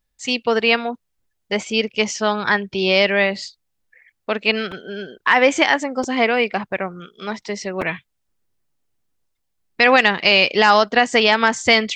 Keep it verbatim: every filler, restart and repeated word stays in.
Sí, podríamos decir que son antihéroes, porque n- n- a veces hacen cosas heroicas, pero n- no estoy segura. Pero bueno, eh, la otra se llama Sentry.